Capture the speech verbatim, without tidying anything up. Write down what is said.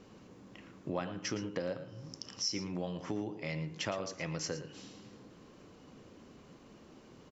Wang Chunde, Sim Wong Hoo, and Charles Emerson.